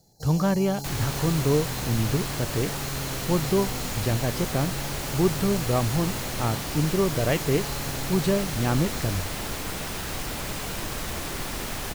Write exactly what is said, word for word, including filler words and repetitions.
ᱴᱷᱚᱸᱜᱟ ᱨᱮᱭᱟᱜ ᱰᱷᱟᱠᱚᱱ ᱫᱚ ᱩᱱᱤ ᱫᱩᱲᱩᱵ ᱠᱟᱛᱮ ᱯᱚᱫᱽᱫᱚ ᱡᱟᱸᱜᱟ ᱪᱮᱛᱟᱱ ᱵᱩᱫᱽᱫᱷᱚ, ᱵᱨᱟᱦᱢᱚᱬ ᱟᱨ ᱤᱱᱫᱨᱚ ᱫᱟᱨᱟᱭᱛᱮ ᱯᱩᱡᱟᱹᱭ ᱧᱟᱢ ᱮᱫ ᱠᱟᱱᱟ ᱾